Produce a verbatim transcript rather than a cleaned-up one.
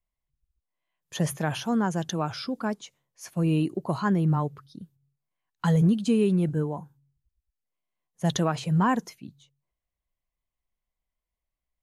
Przestraszona zaczęła szukać swojej ukochanej małpki, ale nigdzie jej nie było. Zaczęła się martwić,